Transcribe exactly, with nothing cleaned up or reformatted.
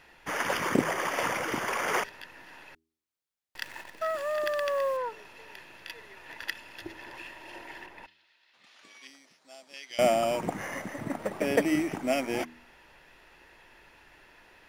Feliz navegar, feliz navegar.